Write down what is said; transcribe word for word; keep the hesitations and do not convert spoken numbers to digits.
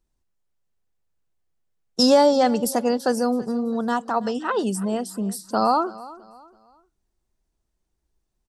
E aí, amiga, você tá querendo fazer um, um Natal bem raiz, né? Assim, só.